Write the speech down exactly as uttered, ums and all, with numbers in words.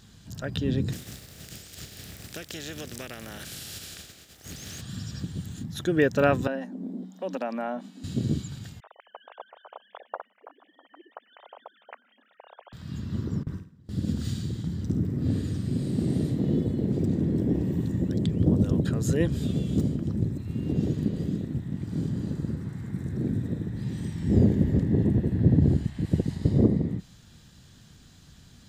Taki żyk. Taki żywot barana. Skubie trawę od rana. Takie młode okazy.